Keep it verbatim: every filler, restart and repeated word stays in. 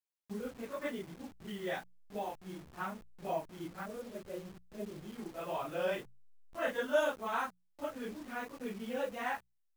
คุณนึกเนี่ยก็เป็นอย่างนี้ทุกทีอ่ะบอกกี่ครั้งบอกกี่ครั้งเรื่องมันเป็นเป็นอย่างนี้อยู่ตลอดเลยเมื่อไหร่จะเลิกวะคนอื่นผู้ชายคนอื่นมีเยอะแยะ